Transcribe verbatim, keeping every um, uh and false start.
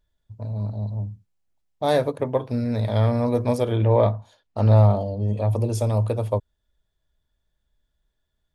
اه اه اه آه، هي فكرة برضه ان يعني انا من وجهة نظري اللي هو انا يعني فاضل لي سنة وكده.